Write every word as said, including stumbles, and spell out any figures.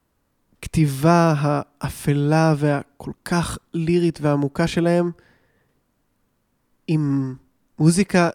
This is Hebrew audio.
הכתיבה האפלה והכל כך לירית ועמוקה שלהם, עם מוזיקה